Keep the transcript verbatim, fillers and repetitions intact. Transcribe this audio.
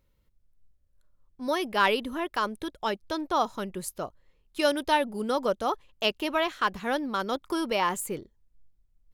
মই গাড়ী ধোৱাৰ কামটোত অত্যন্ত অসন্তুষ্ট কিয়নো তাৰ গুণগত একেবাৰে সাধাৰণ মানতকৈও বেয়া আছিল।